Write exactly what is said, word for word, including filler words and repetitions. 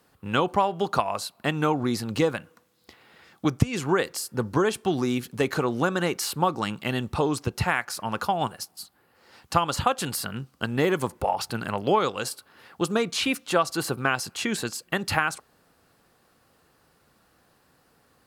no probable cause, and no reason given. With these writs, the British believed they could eliminate smuggling and impose the tax on the colonists. Thomas Hutchinson, a native of Boston and a loyalist, was made Chief Justice of Massachusetts and tasked